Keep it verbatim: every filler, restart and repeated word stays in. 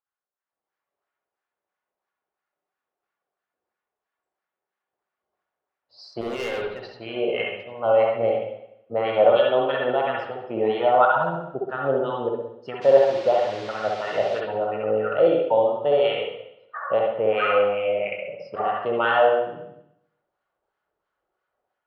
Sí, de hecho sí, de hecho una vez me me dijeron el nombre de una canción que yo llevaba años buscando el nombre, siempre la escuchaba y nunca me la sabía, hasta que un amigo me dijo: "Hey, ponte, este, si no estoy mal".